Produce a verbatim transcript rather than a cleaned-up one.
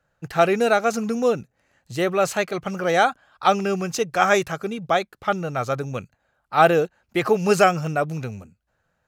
आं थारैनो रागा जोंदोंमोन जेब्ला साइकेल फानग्राया आंनो मोनसे गाहाय थाखोनि बाइक फान्नो नाजादोंमोन आरो बेखौ मोजां होन्ना बुंदोंमोन।